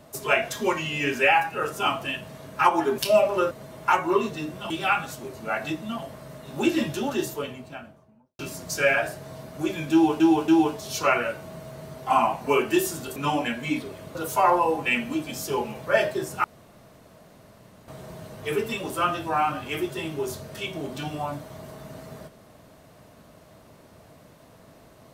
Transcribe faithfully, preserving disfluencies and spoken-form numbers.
like twenty years after or something, I would inform her. I really didn't know. To be honest with you, I didn't know. We didn't do this for any kind of commercial success. We didn't do it, do it, do it to try to, um, well, this is known immediately. To follow, then we can sell more records. Everything was underground and everything was people doing